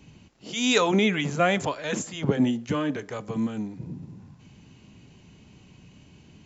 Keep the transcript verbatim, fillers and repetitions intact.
He only resigned for S T when he joined the government.